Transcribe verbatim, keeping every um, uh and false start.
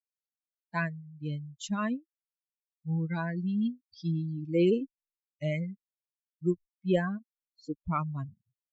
Tan Lian Chai, Murali Pillai, and Rubiah Suparman.